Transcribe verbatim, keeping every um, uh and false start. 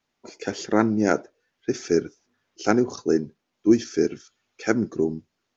Cellraniad, rhuffyrdd, llanuwchlyn, dwyffurf, cefngrwm.